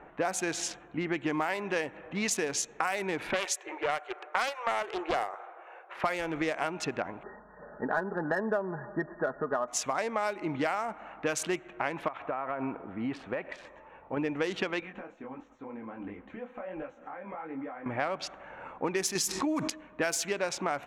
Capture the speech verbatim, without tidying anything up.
dass es, liebe Gemeinde, dieses eine Fest im Jahr gibt. Einmal im Jahr feiern wir Erntedank. In anderen Ländern gibt es das sogar zweimal im Jahr. Das liegt einfach daran, wie es wächst und in welcher Vegetationszone man lebt. Wir feiern das einmal im Jahr im Herbst und es ist gut, dass wir das mal